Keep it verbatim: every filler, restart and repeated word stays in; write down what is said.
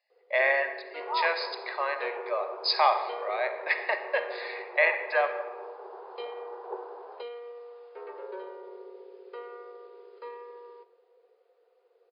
And it just kind of got tough, right? and um,